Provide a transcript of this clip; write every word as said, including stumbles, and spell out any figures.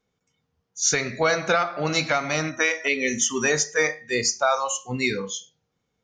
Se encuentra únicamente en el sudeste de Estados Unidos.